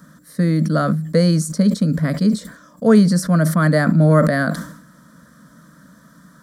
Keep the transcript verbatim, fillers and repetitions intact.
Food Love Bees teaching package, or you just want to find out more about